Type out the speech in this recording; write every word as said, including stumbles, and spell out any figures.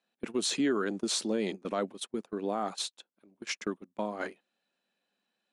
It was here in this lane that I was with her last, and wished her good-bye.